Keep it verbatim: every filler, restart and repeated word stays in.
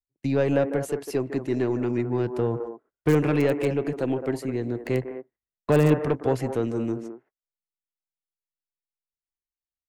y la percepción que tiene uno mismo de todo. Pero en realidad, ¿qué es lo que estamos percibiendo? ¿Qué, cuál es el propósito, entonces?